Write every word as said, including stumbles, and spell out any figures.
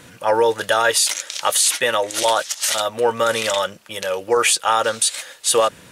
I roll the dice. I've spent a lot uh, more money on, you know, worse items. So I